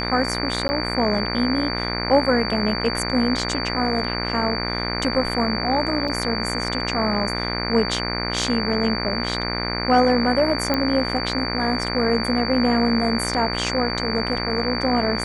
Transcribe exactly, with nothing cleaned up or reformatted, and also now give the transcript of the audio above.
parts were so full, and Amy over again explained to Charlotte how to perform all the little services to Charles, which she relinquished. While her mother had so many affectionate last words and every now and then stopped short to look at her little daughter,